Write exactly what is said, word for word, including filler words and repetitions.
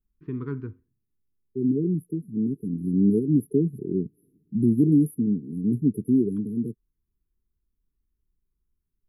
في المجال ده؟ المجال مفتوح عامةً، يعني المجال مفتوح وبييجي له ناس من أماكن كتير، يعني أنت عندك